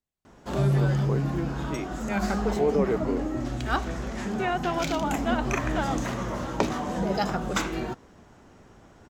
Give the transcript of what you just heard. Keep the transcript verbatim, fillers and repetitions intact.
いや、行動力。あ？いや、たまたまだ。それが隠し。